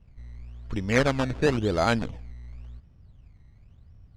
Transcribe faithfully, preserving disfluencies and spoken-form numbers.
Primer amanecer del año.